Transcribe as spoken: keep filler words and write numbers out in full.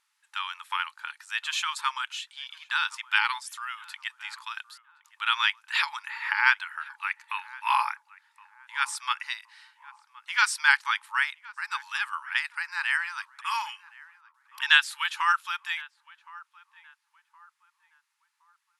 though, in the final cut, because it just shows how much he, he does. He battles through to get these clips. But I'm like, that one had to hurt, like, a lot. He got smacked, he, he got smacked, like, right, right in the liver, right? Right in that area, like, boom. And that switch hard flip thing.